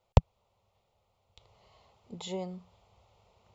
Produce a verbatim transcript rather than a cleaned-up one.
джин